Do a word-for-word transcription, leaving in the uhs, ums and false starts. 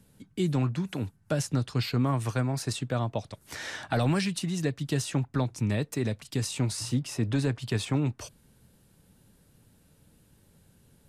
et dans le doute, on passe notre chemin. Vraiment, c'est super important. Alors moi, j'utilise l'application PlanteNet et l'application Seek. Ces deux applications ont